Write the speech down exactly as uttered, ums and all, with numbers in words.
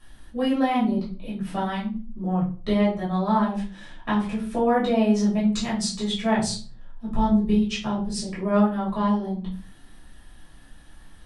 We landed, in fine, more dead than alive, after four days of intense distress, upon the beach opposite Roanoke Island.